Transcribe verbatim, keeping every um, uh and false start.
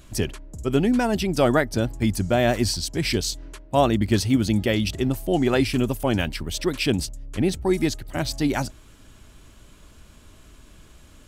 But the new managing director, Peter Bayer, is suspicious, partly because he was engaged in the formulation of the financial restrictions in his previous capacity as